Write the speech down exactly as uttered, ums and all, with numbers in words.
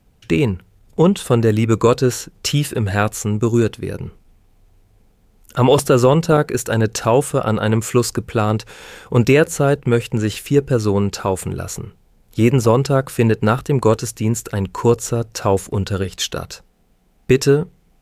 stehen und von der Liebe Gottes tief im Herzen berührt werden. Am Ostersonntag ist eine Taufe an einem Fluss geplant und derzeit möchten sich vier Personen taufen lassen. Jeden Sonntag findet nach dem Gottesdienst ein kurzer Taufunterricht statt. Bitte